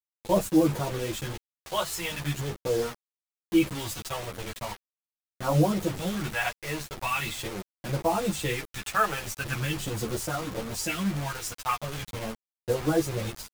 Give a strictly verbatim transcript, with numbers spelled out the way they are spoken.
plus word combination plus the individual player equals the tone of the guitar. Now, one component of that is the body shape. And the body shape determines the dimensions of the soundboard. The soundboard is the top of the guitar that resonates